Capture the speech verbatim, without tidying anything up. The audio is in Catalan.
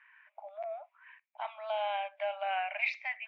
comú amb la de la resta